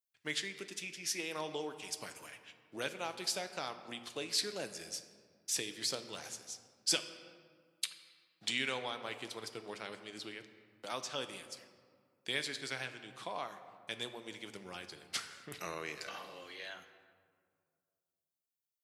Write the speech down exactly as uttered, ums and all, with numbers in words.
Make sure you put the T T C A in all lowercase, by the way. Revit Optics dot com, replace your lenses, save your sunglasses. So, do you know why my kids want to spend more time with me this weekend? I'll tell you the answer. The answer is because I have a new car, and they want me to give them rides in it. Oh, yeah. Oh, yeah.